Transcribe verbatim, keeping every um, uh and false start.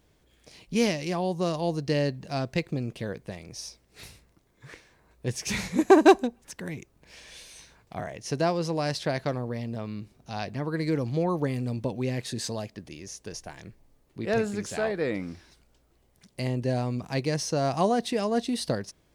Yeah, yeah, all the all the dead uh, Pikmin carrot things. It's it's great. All right, so that was the last track on our random. Uh, now we're gonna go to more random, but we actually selected these this time. We yeah, this is exciting. Out. And um, I guess uh, I'll let you. I'll let you start.